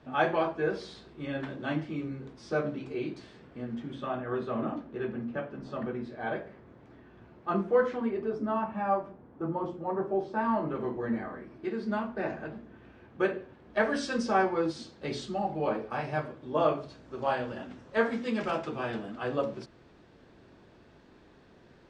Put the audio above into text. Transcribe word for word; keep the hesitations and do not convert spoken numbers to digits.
I bought this in nineteen seventy-eight in Tucson, Arizona. It had been kept in somebody's attic. Unfortunately, it does not have the most wonderful sound of a Guarneri. It is not bad, but ever since I was a small boy, I have loved the violin. Everything about the violin, I love this.